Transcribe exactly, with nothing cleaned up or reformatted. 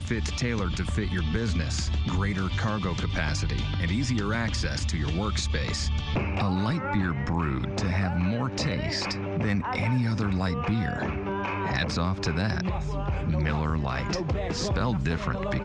Fit tailored to fit your business, greater cargo capacity, and easier access to your workspace. A light beer brewed to have more taste than any other light beer. Hats off to that. Miller Lite, spelled different because